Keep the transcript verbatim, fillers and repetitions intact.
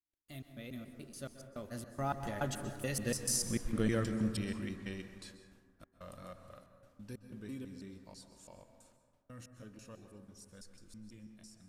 Anyway, anyway so, so as a project with this, this we can go here to create uh, database also for